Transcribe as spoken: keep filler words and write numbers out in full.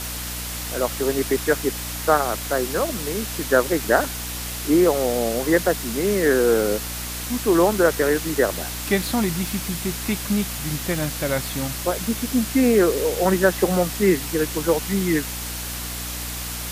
Alors sur une épaisseur qui n'est pas, pas énorme, mais c'est de la vraie glace. Et on, on vient patiner euh, tout au long de la période hivernale. Quelles sont les difficultés techniques d'une telle installation? ouais, Difficultés, on les a surmontées. Je dirais qu'aujourd'hui,